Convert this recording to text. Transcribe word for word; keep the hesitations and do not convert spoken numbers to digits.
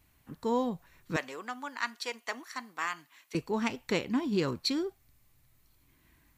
cô, và nếu nó muốn ăn trên tấm khăn bàn thì cô hãy kệ nó hiểu chứ.